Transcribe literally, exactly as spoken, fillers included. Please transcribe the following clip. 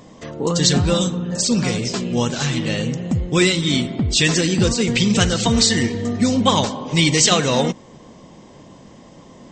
这首歌送给我的爱人，我愿意选择一个最平凡的方式，拥抱你的笑容。